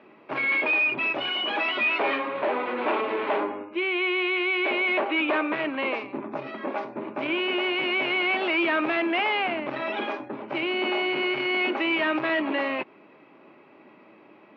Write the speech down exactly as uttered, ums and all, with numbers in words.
जी दिया मैंने, जी लिया मैंने, जी दिया मैंने।